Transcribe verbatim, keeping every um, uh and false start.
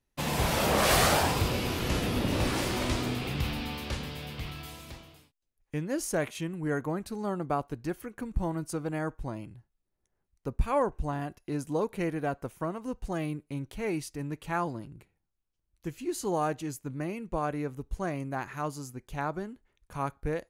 In this section, we are going to learn about the different components of an airplane. The power plant is located at the front of the plane, encased in the cowling. The fuselage is the main body of the plane that houses the cabin, cockpit,